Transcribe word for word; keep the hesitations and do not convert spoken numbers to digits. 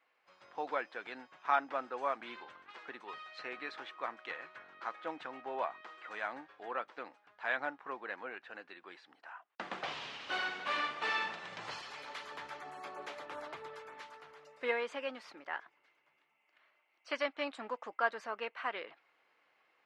포괄적인 한반도와 미국 그리고 세계 소식과 함께 각종 정보와 교양, 오락 등 다양한 프로그램을 전해드리고 있습니다. 브이오에이 세계뉴스입니다. 시진핑 중국 국가주석이 팔일